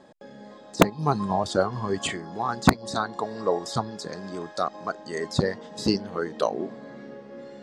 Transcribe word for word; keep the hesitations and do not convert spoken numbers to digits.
請問我想去荃灣青山公路深井要搭乜嘢車先去到